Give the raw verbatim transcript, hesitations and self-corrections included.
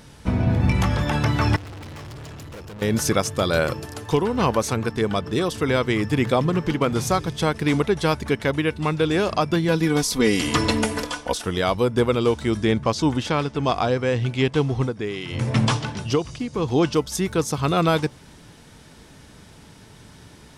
සිරස්තල corona වසංගතය මැද්දේ ඕස්ට්‍රේලියාවේ ඉදිරි ගමන පිළිබඳ සාකච්ඡා කිරීමට ජාතික කැබිනට් මණ්ඩලය අද යලි රැස් වෙයි. ඕස්ට්‍රේලියාව දෙවන ලෝක යුද්ධයෙන් පසු විශාලතම අයවැය හිඟියට මුහුණ දෙයි. ජොබ් කීපර් හෝ ජොබ් සීකර් සහ අනාගත